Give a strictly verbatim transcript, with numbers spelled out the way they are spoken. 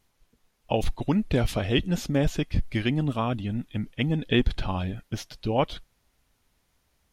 Aufgrund der verhältnismäßig geringen Radien im engen Elbtal ist dort